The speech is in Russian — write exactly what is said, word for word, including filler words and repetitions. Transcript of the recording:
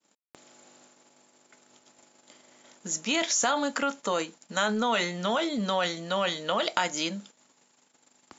сбер самый крутой на ноль ноль ноль ноль ноль один